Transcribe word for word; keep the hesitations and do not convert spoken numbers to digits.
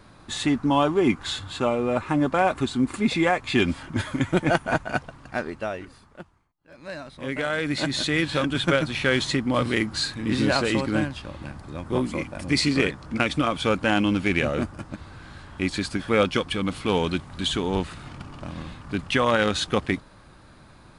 Sid my rigs, so uh, hang about for some fishy action. Happy days. There we go, this is Sid. I'm just about to show Sid my rigs. And is it upside he's gonna... down shot now? Well, down this is it. No, it's not upside down on the video. It's just the way I dropped it on the floor, the, the sort of oh. the gyroscopic